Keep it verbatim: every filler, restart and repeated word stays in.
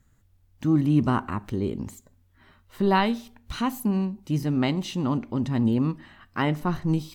du lieber ablehnst. Vielleicht passen diese Menschen und Unternehmen einfach nicht